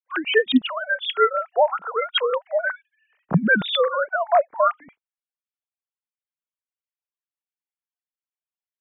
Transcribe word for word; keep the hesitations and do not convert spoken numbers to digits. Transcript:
Appreciate you joining us for the former Career Toil Planet in Minnesota right now, Mike Murphy.